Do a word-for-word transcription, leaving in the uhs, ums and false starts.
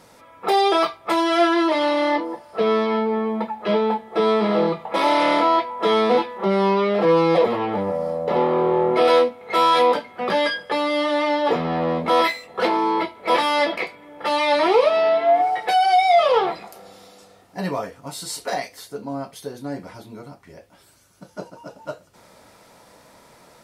Anyway, I suspect that my upstairs neighbour hasn't got up yet.